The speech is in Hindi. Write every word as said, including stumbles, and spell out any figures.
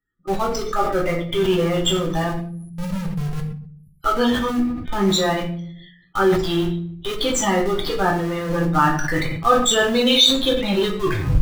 बहुत उसका प्रोटेक्टिव लेयर जो होता है, अगर हम फंजाई, अलगी, रिकेट्स, हाइगोट के बारे में अगर बात करें और जर्मिनेशन के पहले